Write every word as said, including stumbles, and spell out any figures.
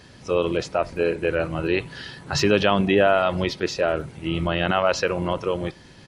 todo el staff de, de Real Madrid. Ha sido ya un día muy especial y mañana va a ser un otro muy